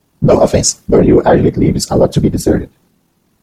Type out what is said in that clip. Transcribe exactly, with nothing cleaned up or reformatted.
No offense, but you hardly leave a lot to be desired.